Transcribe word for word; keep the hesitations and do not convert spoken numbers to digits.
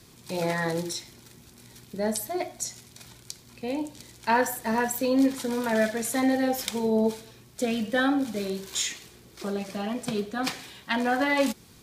and that's it. Okay, I've, I have seen some of my representatives who tape them. They go like that and tape them. Another idea